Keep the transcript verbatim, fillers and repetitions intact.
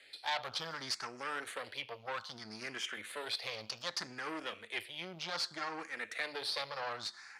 opportunities to learn from people working in the industry firsthand, to get to know them. If you just go and attend those seminars